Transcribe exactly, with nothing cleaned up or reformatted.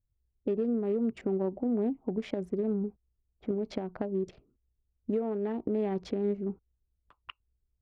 eri enyuma y'omucungwa gumwe ogushaziremu kimwe kyakabiri yoona neya kyenju.